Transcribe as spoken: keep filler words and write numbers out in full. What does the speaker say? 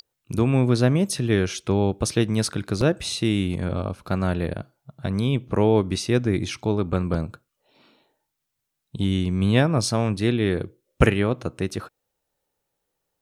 Думаю, вы заметили, что последние несколько записей э, в канале, они про беседы из школы Бэн-Бэнг. И меня на самом деле прет от этих